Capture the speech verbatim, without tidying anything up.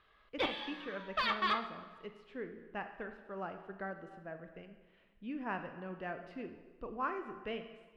It's a feature of the counter-Muslims, it's true, that thirst for life regardless of everything. You have it, no doubt, too. But why is it base?